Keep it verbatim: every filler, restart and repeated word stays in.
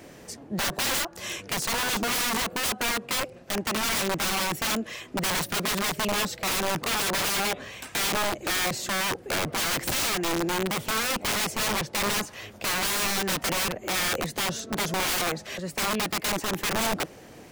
de acuerdo, que solo nos ponemos de acuerdo porque han tenido la intervención de los propios vecinos que han colaborado en eh, su eh, proyección, en, en decidir cuáles eran los temas que van a tener eh, estos dos módulos. Esta biblioteca en San Fermín